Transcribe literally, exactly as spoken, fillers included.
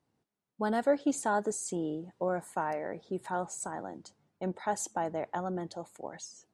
Whenever he saw the sea or a fire he fell silent, impressed by their elemental force.